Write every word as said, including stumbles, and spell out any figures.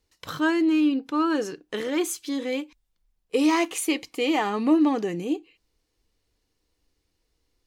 Prenez une pause, respirez et acceptez à un moment donné